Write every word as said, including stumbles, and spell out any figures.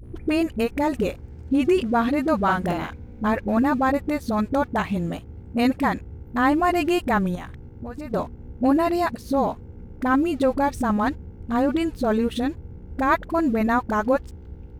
PAN ᱮᱠᱟᱞ ᱜᱮ ᱦᱤᱫᱤᱡ ᱵᱟᱦᱨᱮ ᱫᱚ ᱵᱟᱝ ᱠᱟᱱᱟ ᱟᱨ ᱚᱱᱟ ᱵᱟᱨᱮᱛᱮ ᱥᱚᱱᱛᱚᱨ ᱛᱟᱦᱮᱱ ᱢᱮ, ᱮᱱᱠᱷᱟᱱ ᱟᱭᱢᱟ ᱨᱮᱜᱮᱭ ᱠᱟᱹᱢᱤᱭᱟ ᱚᱡᱮ ᱫᱚ ᱚᱱᱟ ᱨᱮᱭᱟᱜ ᱥᱚ ᱠᱟᱹᱢᱤ ᱡᱚᱜᱟᱲ ᱥᱟᱢᱟᱱ, ᱟᱭᱳᱰᱤᱱ ᱥᱚᱞᱤᱭᱩᱥᱚᱱ, ᱠᱟᱴ ᱠᱷᱚᱱ ᱵᱮᱱᱟᱣ ᱠᱟᱜᱚᱡᱽ,